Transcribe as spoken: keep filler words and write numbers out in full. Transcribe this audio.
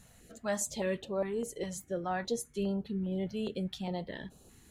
Northwest Territories is the largest Dene community in Canada.